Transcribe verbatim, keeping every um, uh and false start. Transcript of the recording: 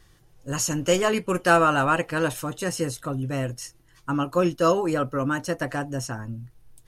La centella li portava a la barca les fotges i els collverds, amb el coll tou i el plomatge tacat de sang.